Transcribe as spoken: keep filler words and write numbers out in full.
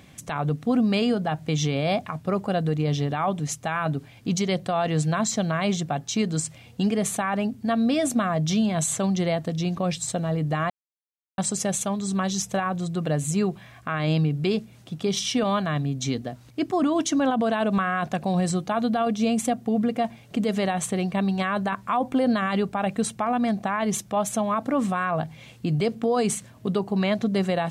Estado, por meio da P G E, a Procuradoria-Geral do Estado e diretórios nacionais de partidos ingressarem na mesma A D I em ação direta de inconstitucionalidade a Associação dos Magistrados do Brasil, a A M B, que questiona a medida. E, por último, elaborar uma ata com o resultado da audiência pública que deverá ser encaminhada ao plenário para que os parlamentares possam aprová-la. E, depois, o documento deverá